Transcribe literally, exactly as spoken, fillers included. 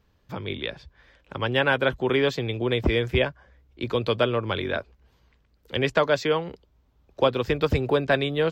familias. La mañana ha transcurrido sin ninguna incidencia y con total normalidad. En esta ocasión, cuatrocientos cincuenta niños